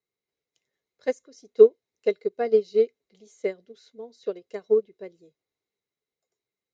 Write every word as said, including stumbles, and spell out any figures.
Presque aussitôt, quelques pas légers glissèrent doucement sur les carreaux du palier.